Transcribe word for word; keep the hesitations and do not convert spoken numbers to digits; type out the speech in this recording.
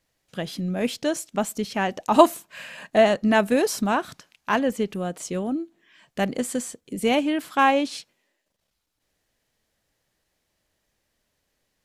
sprechen möchtest, was dich halt auf äh, nervös macht, alle Situationen, dann ist es sehr hilfreich,